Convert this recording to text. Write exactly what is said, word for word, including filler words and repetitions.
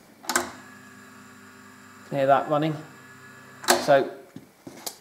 Can hear that running. So